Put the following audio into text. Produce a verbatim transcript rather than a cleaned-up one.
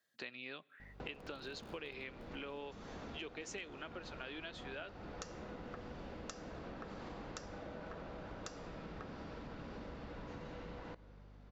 contenido. Entonces, por ejemplo, yo qué sé, una persona de una ciudad